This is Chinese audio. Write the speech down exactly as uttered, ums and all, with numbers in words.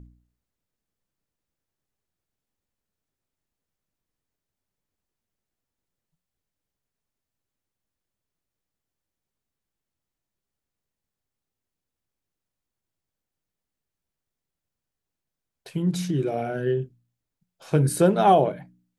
听起来很深奥哎。